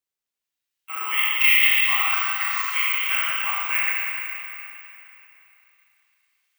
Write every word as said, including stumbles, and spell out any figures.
Rwy'n genedlach yn cychwyn i help wathre.